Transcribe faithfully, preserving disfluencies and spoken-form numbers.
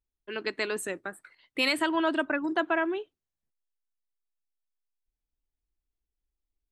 Lo que te lo sepas. ¿Tienes alguna otra pregunta para mí?